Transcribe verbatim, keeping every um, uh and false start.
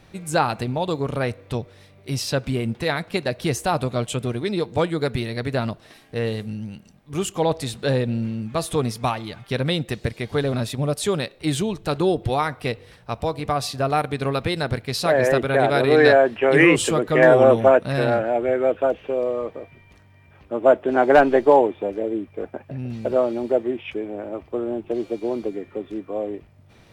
utilizzata in modo corretto e sapiente anche da chi è stato calciatore. Quindi io voglio capire, capitano, ehm, Bruscolotti ehm, Bastoni sbaglia chiaramente perché quella è una simulazione, esulta dopo anche a pochi passi dall'arbitro la penna perché sa eh, che sta per chiaro, arrivare il, il rosso a Calulu. Aveva fatto, eh. aveva fatto aveva fatto una grande cosa, capito? Mm. Però non capisce, pure non si rende conto che così poi